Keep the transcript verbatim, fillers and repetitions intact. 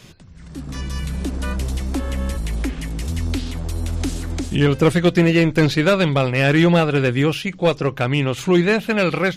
Y el tráfico tiene ya intensidad en Balneario Madre de Dios y Cuatro Caminos, fluidez en el resto